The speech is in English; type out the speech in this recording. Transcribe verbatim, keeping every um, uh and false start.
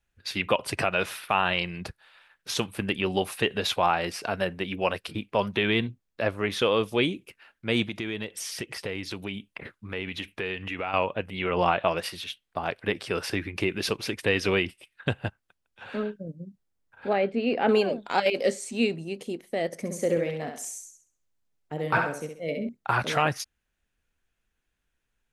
So you've got to kind of find something that you love fitness wise and then that you want to keep on doing every sort of week. Maybe doing it six days a week, maybe just burned you out and you were like, oh, this is just like ridiculous. Who can keep this up six days a week? Mm. Why do you, I mean, I'd assume you keep fit considering that's, I don't know I, what's your thing. I try to